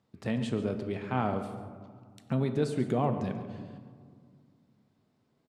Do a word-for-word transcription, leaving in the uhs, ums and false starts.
potential that we have, and we disregard them.